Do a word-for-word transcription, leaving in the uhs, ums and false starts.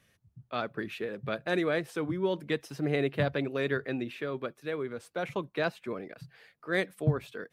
I appreciate it. But anyway, so we will get to some handicapping later in the show. But today we have a special guest joining us, Grant Forrester,